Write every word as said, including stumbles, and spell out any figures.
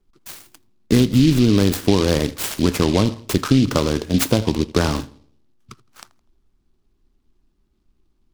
It usually lays four eggs, which are white to cream-colored and speckled with brown.